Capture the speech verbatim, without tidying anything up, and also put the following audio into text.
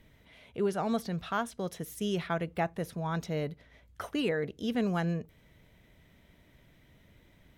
It was almost impossible to see how to get this wanted cleared, even when